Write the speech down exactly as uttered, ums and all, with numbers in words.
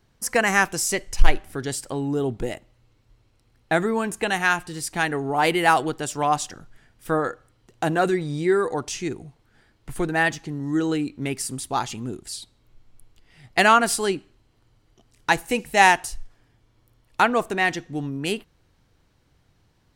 It's going to have to sit tight for just a little bit. Everyone's going to have to just kind of ride it out with this roster for another year or two before the Magic can really make some splashy moves. And honestly, I think that, I don't know if the Magic will make